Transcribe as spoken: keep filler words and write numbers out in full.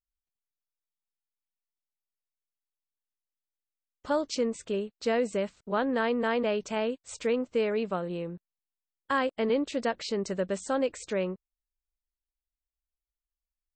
Polchinski, Joseph nineteen ninety-eight A, String Theory Volume I, An Introduction to the Bosonic String.